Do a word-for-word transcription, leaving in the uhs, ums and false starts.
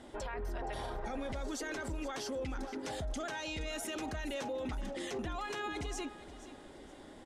pamwe pakushanda pfungwa shoma torai vese mukande boma ndaona vachisi